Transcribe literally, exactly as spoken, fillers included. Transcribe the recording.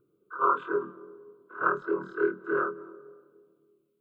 Caution, passing safe depth.